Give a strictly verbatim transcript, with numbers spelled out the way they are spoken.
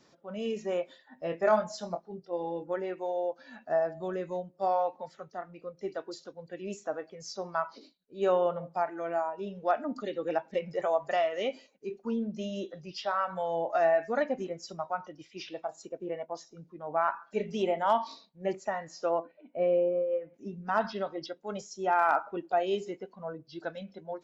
giapponese, eh, però insomma appunto volevo, eh, volevo un po' confrontarmi con te da questo punto di vista perché insomma io non parlo la lingua, non credo che l'apprenderò a breve e quindi diciamo eh, vorrei capire insomma quanto è difficile farsi capire nei posti in cui uno va, per dire no, nel senso eh, immagino che il Giappone sia quel paese tecnologicamente molto